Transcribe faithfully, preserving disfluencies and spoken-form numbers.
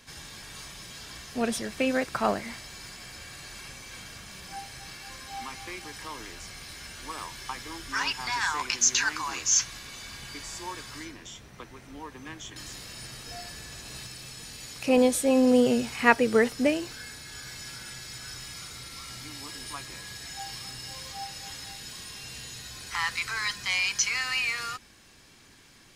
What is your favorite color? My favorite color is, well, I don't know right how now, to say it it's in your turquoise. Language. It's sort of greenish, but with more dimensions. Can you sing me Happy Birthday? You wouldn't like it. Happy birthday to you.